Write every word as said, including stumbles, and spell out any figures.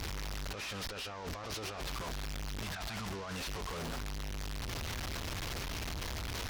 To się zdarzało bardzo rzadko i dlatego była niespokojna.